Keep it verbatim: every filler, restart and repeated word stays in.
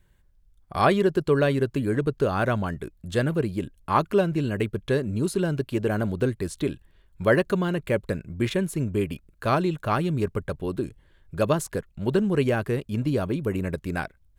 ஆயிரத்து தொள்ளாயிரத்து எழுபத்து ஆறாம் ஆண்டு ஜனவரியில் ஆக்லாந்தில் நடைபெற்ற நியூசிலாந்துக்கு எதிரான முதல் டெஸ்டில், வழக்கமான கேப்டன் பிஷன் சிங் பேடி காலில் காயம் ஏற்பட்டபோது கவாஸ்கர் முதன்முறையாக இந்தியாவை வழிநடத்தினார்.